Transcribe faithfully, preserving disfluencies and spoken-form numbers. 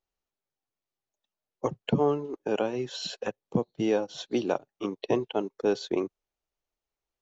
Ottone arrives at Poppea's villa, intent on pursuing